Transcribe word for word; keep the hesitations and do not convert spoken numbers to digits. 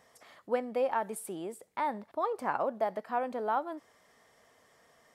when they are deceased and point out that the current allowance